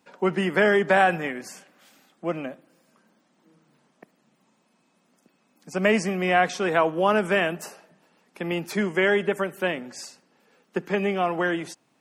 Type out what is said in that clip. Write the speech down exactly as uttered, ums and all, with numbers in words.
would be very bad news, wouldn't it? It's amazing to me, actually, how one event can mean two very different things, depending on where you stand.